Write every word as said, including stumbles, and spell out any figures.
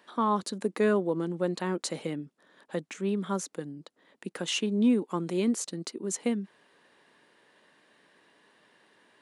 heart of the girl woman went out to him, her dream husband, because she knew on the instant it was him.